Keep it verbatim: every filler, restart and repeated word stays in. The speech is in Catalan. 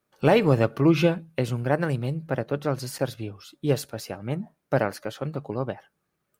L'aigua de pluja és un gran aliment per a tots els éssers vius i especialment per als que són de color verd.